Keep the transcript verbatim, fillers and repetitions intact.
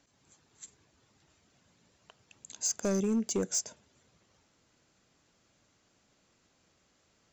скайрим текст